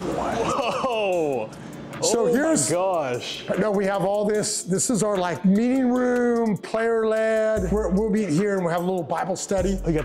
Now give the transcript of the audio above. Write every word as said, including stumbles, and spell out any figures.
Whoa! So oh here's, my gosh. No, we have all this. This is our like meeting room, player led. We're, we'll meet here and we'll have a little Bible study.